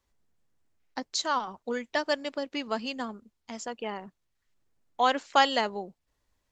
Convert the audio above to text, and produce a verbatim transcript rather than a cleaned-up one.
अच्छा, उल्टा करने पर भी वही नाम? ऐसा क्या है? और फल है वो?